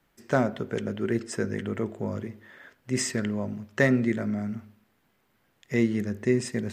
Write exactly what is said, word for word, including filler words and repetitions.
Irritato per la durezza dei loro cuori, disse all'uomo: «Tendi la mano». Egli la tese e la